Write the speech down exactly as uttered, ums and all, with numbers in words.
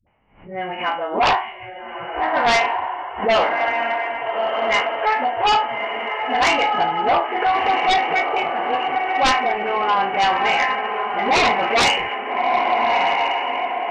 And then we have the left and the right lower. Now start the top, and I get some milk to go with the first birthday, so there's some flat one going on down there. And then the right